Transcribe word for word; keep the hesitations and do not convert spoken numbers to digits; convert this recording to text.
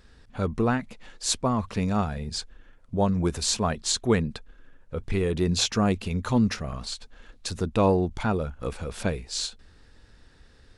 Her black, sparkling eyes, one with a slight squint, appeared in striking contrast to the dull pallor of her face.